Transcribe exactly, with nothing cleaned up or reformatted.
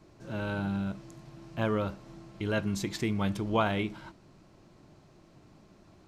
uh, error eleven sixteen went away.